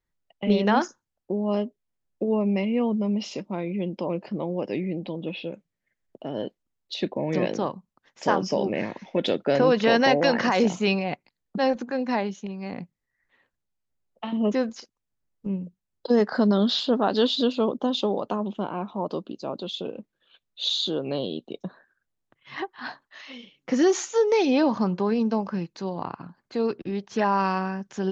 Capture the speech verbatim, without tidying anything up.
你呢？诶，我我没有那么喜欢运动，可能我的运动就是，呃，去公园走走，走散步。走那样，或者可我觉得跟狗狗那更开玩一下。心诶，那个更开心诶。啊，就嗯，对，可能是吧，就是就是，但是我大部分爱好都比较就是室内一点。可是室内也有很多运动可以做啊，就瑜伽啊之类